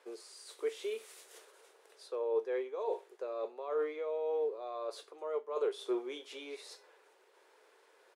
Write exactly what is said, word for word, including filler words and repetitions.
squishy. So there you go, the Mario, uh, Super Mario Brothers, Luigi's